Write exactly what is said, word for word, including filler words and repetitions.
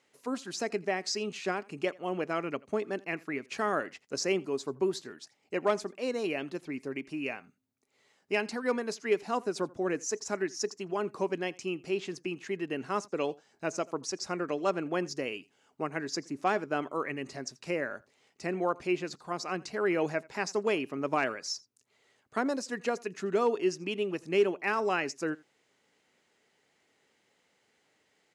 First or second vaccine shot can get one without an appointment and free of charge. The same goes for boosters. It runs from eight a m to three thirty p m The Ontario Ministry of Health has reported six hundred sixty-one COVID nineteen patients being treated in hospital. That's up from six hundred eleven Wednesday. one hundred sixty-five of them are in intensive care. Ten more patients across Ontario have passed away from the virus. Prime Minister Justin Trudeau is meeting with NATO allies to